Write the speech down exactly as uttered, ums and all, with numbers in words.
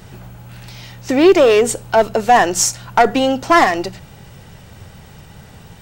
Three days of events are being planned